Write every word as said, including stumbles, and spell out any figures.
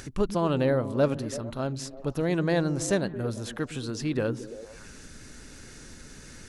He puts on an air of levity sometimes, but there ain't a man in the Senate knows the Scriptures as he does.